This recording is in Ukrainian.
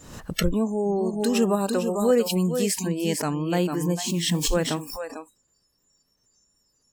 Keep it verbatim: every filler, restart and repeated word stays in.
Про нього ну, дуже багато дуже говорять, він дійсно є там найвизначнішим поетом